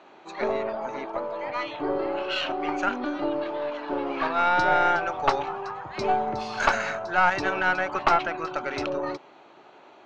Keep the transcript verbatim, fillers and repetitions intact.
Kasi masipag. Minsan, yung mga ano ko, lahi ng nanay ko, tatay ko, taga rito.